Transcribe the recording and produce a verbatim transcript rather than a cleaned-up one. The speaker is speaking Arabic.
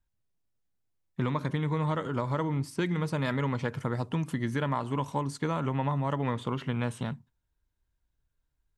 اللي هم خايفين يكونوا هر... لو هربوا من السجن مثلا يعملوا مشاكل، فبيحطوهم في جزيرة معزولة خالص كده، اللي هم مهما هربوا ما يوصلوش للناس يعني.